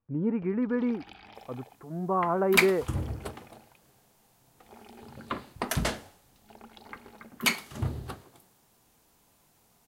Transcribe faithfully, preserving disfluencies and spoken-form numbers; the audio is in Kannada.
ನೀರಿಗೆ ಇಳಿಬೇಡಿ, ಅದು ತುಂಬ ಆಳ ಇದೆ.